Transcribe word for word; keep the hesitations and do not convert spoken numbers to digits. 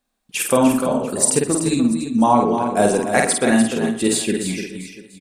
Each phone call is typically modeled as an exponential distribution.